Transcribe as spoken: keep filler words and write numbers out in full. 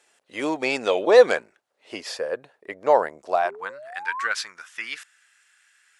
"You mean the women," he said, ignoring Gladwin and addressing the thief.